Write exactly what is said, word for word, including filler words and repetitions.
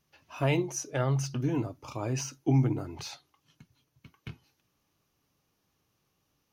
Heinz-Ernst-Willner-Preis umbenannt.